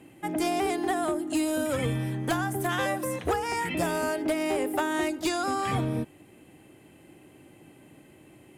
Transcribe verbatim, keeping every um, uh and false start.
I didn't know you. Lost times, where gone they find you?